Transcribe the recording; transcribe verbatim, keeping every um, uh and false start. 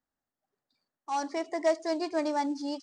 On fifth August twenty twenty-one, G